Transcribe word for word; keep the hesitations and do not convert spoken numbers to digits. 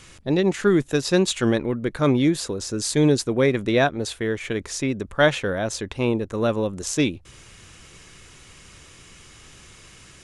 And in truth, this instrument would become useless as soon as the weight of the atmosphere should exceed the pressure ascertained at the level of the sea.